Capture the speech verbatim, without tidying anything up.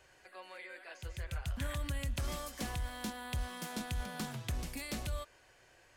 Como yo y caso cerrado. No me toca.